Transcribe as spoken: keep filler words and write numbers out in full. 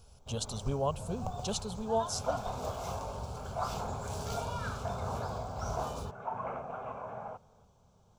Just as we want food, just as we want sleep.